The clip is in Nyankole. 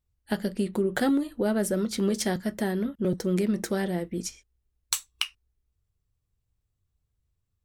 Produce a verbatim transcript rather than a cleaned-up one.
Akakiikuru kamwe waabazamu kimwe kya kataano nootunga emitwaro abiri.